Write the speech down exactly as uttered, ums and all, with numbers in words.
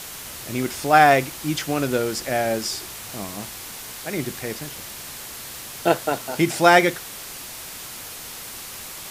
And he would flag each one of those as, oh, I need to pay attention. He'd flag a,